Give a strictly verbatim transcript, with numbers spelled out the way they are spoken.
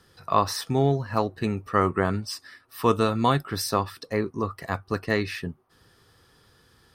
are small helping programs for the Microsoft Outlook application.